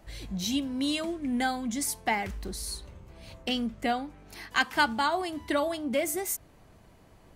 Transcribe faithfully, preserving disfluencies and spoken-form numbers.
de mil não despertos. Então, Acabal entrou em desespero.